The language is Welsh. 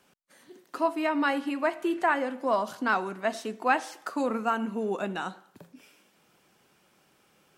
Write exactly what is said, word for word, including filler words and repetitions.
Cofia mai hi wedi dau o'r gloch nawr, felly gwell cwrdd â nhw yna.